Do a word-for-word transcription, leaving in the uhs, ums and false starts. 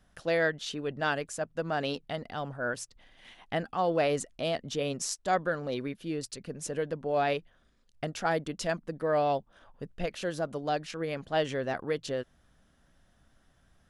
declared she would not accept the money in Elmhurst, and always Aunt Jane stubbornly refused to consider the boy and tried to tempt the girl with pictures of the luxury and pleasure that riches